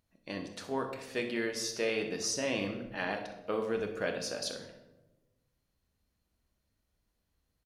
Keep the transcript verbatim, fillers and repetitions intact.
and torque figures stay the same at over the predecessor.